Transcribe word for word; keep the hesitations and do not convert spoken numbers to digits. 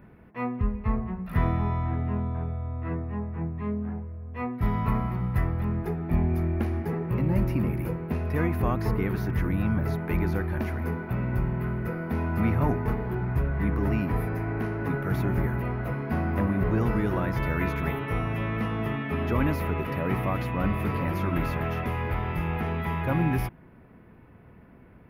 In nineteen eighty, Terry Fox gave us a dream as big as our country. We hope, we believe, we persevere, and we will realize Terry's dream. Join us for the Terry Fox Run for Cancer Research. Coming this